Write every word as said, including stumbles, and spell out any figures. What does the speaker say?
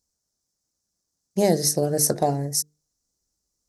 Yeah, just a lot of supplies.